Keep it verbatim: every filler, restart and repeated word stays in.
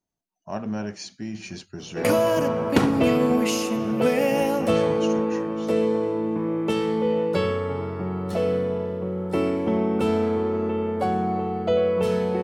Automatic speech is preserved. Caught up in your wishing well. Structures.